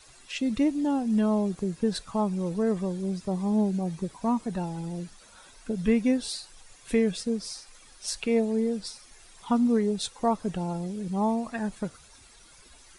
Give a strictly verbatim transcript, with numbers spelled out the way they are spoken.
She did not know that this Congo River was the home of the crocodile, the biggest, fiercest, scariest, hungriest crocodile in all Africa.